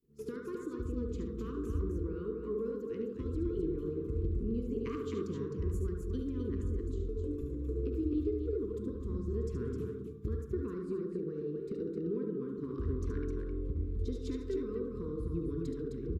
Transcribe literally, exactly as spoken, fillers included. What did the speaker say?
Start by selecting the checkbox on the row or rows of any calls you are emailing, and use the Action tab and select Email Message. If you need to make multiple calls at a time, Flex provides you with a way to open more than one call at a time. Just check the row of calls you want to open,